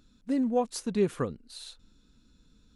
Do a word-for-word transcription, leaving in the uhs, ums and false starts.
Then what's the difference?